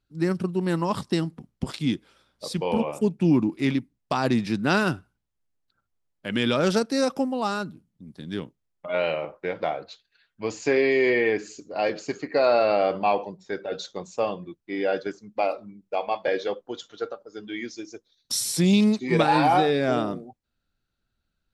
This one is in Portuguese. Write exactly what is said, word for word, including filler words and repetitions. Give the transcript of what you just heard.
dentro do menor tempo. Porque se para o futuro ele pare de dar, é melhor eu já ter acumulado, entendeu? É, verdade. Você, aí você fica mal quando você está descansando, que às vezes me dá uma bad. Eu, pô, tipo, já tá fazendo isso. Sim, mas é... O...